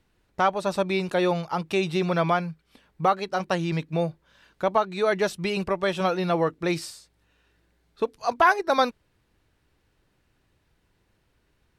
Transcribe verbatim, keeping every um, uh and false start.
Tapos sasabihin kayong ang K J mo naman, bakit ang tahimik mo? Kapag you are just being professional in a workplace. So, ang pangit naman.